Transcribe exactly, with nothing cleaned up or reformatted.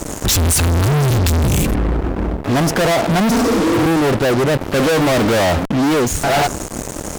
ನಮಸ್ಕಾರ. ನಮಸ್ಕಾರ. ನೀವು ನೋಡ್ತಾ ಇದ್ದೀರಾ ಪ್ರಜಾ ಮಾರ್ಗ ನ್ಯೂಸ್.